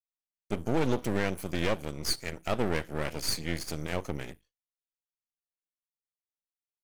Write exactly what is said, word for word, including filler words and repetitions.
The boy looked around for the ovens and other apparatus used in alchemy.